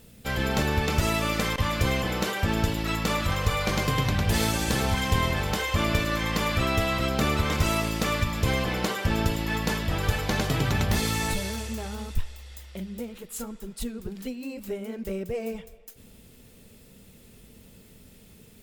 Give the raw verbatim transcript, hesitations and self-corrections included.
Make it something to believe in, baby.